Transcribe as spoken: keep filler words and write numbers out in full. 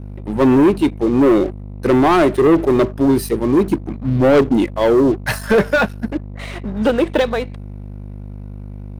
вони, типу, ну, тримають руку на пульсі, вони, типу, модні, ау. До них треба йти.